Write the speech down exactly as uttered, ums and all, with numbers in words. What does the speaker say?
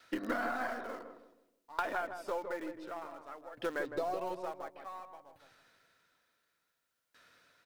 Man, I had so many jobs. I worked at McDonald's, I'm a cop, I'm a